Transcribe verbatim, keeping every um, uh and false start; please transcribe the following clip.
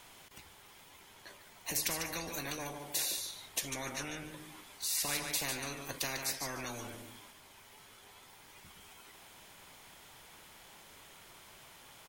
Historical analogues to modern side-channel attacks are known.